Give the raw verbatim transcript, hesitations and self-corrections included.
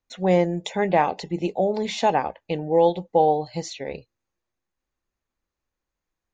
This win turned out to be the only shutout in World Bowl history.